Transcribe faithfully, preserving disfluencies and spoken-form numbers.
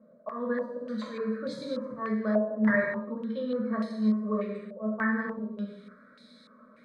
All this demonstrated twisting its head left and right, blinking and testing its way, or finally thinking,